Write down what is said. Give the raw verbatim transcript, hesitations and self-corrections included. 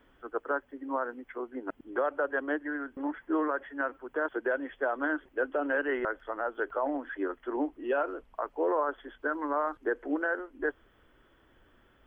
că practic nu are nicio vină. Garda de mediu, nu știu la cine ar putea să dea niște amenzi. Delta Nerei acționează ca un filtru, iar acolo asistăm la depuneri de